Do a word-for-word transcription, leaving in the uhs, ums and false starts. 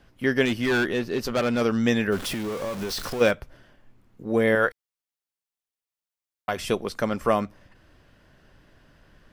you're going to hear, it's about another minute or two of this clip where Mike Shildt was coming from.